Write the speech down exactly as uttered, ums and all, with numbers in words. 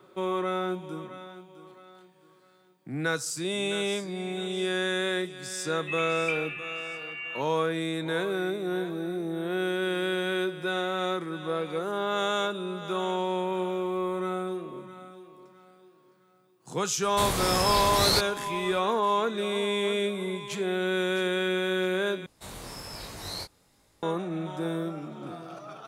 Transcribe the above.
نسیم یک سبد آینه در بغل دارد، خوشا به حال خیالی که